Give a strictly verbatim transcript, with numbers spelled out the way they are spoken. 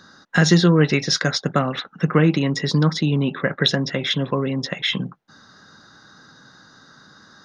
As is already discussed above, the gradient is not a unique representation of orientation.